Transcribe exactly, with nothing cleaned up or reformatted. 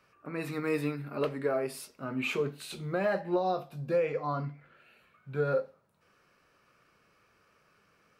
Amazing, amazing. I love you guys. Um, you showed mad love today on the